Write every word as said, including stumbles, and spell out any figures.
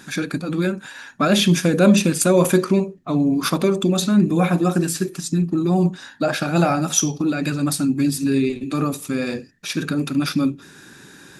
شركة أدوية. معلش مش هي- ده مش هيتساوى فكره أو شطارته مثلا بواحد واخد الست سنين كلهم، لا شغال على نفسه، وكل أجازة مثلا بينزل يتدرب في شركة انترناشونال.